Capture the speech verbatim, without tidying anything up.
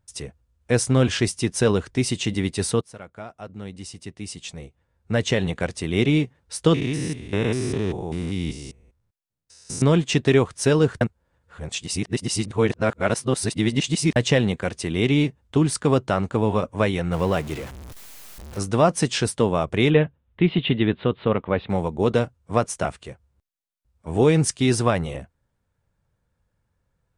эс ноль шесть целых тысяча девятьсот сорок одна десятитысячной, начальник артиллерии сто ноль четыре целых начальник артиллерии Тульского танкового военного лагеря. С двадцать шестого апреля тысяча девятьсот сорок восьмого года в отставке. Воинские звания.